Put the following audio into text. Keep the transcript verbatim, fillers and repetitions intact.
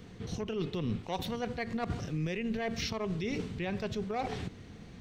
hotel তুন Cox's Bazar Teknaf marine drive সড়ক দিয়ে প্রিয়াঙ্কা চোপড়া